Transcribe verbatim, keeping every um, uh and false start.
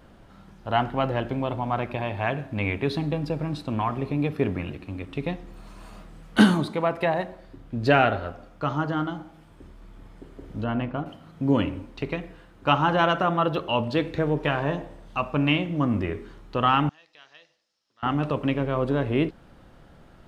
RAM के बाद helping verb हमारा क्या है, हैड। नेगेटिव सेंटेंस है फ्रेंड्स, तो नॉट लिखेंगे, फिर बीन लिखेंगे, ठीक है। उसके बाद क्या है, जा रहा, कहाँ जाना, जाने का, गोइंग, ठीक है। कहाँ जा रहा था, हमारा जो ऑब्जेक्ट है वो क्या है, अपने मंदिर, तो राम है क्या है, राम है तो अपने का क्या हो जाएगा, हिज